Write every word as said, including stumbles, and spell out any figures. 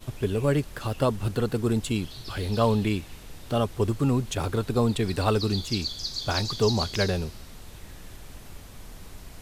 ఆ పిల్లవాడి ఖాతా భద్రత గురించి భయంగా ఉండి, తన పొదుపును జాగ్రత్తగా ఉంచే విధాల గురించి బ్యాంకుతో మాట్లాడాను.